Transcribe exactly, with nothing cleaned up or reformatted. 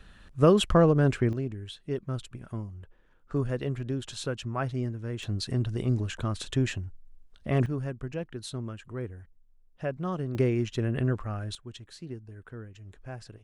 Those parliamentary leaders, it must be owned, who had introduced such mighty innovations into the English Constitution, and who had projected so much greater, had not engaged in an enterprise which exceeded their courage and capacity.